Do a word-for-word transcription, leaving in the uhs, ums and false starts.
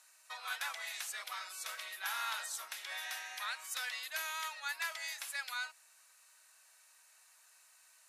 Mwana wise wansolila somile. Wansolilo mwana wise wan.